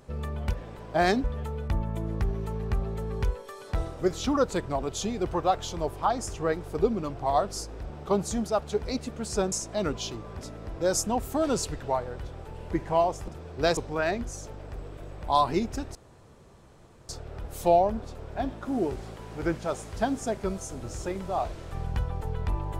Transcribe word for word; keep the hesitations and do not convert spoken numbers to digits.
And with Schuler technology, the production of high-strength aluminum parts consumes up to eighty percent energy. There's no furnace required because less blanks are heated, formed and cooled within just ten seconds in the same die.